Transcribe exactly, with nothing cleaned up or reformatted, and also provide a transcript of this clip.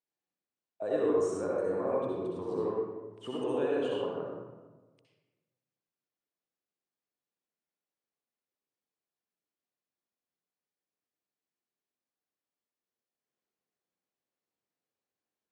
ايوه بس لا يا جماعه، انتوا بتفكروا. شوف الاغنيه اللي شغاله.